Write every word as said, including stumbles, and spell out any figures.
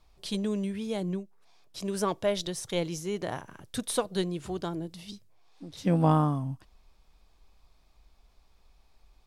qui nous nuit à nous, qui nous empêche de se réaliser à toutes sortes de niveaux dans notre vie. OK, wow!